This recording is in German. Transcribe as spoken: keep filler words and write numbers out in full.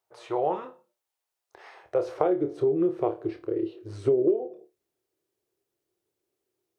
Das fallbezogene Fachgespräch. So